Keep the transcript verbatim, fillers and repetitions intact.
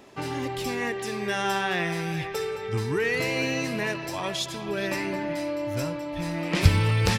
I can't deny the rain that washed away the pain.